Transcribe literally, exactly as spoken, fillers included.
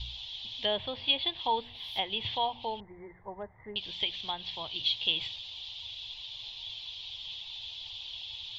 The association holds at least four home visits over three to six months for each case.